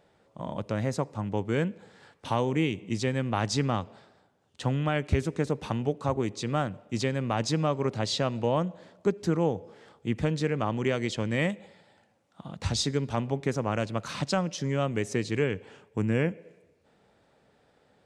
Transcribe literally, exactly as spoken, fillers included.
어, 어떤 해석 방법은 바울이 이제는 마지막, 정말 계속해서 반복하고 있지만 이제는 마지막으로 다시 한번 끝으로 이 편지를 마무리하기 전에 어, 다시금 반복해서 말하지만 가장 중요한 메시지를 오늘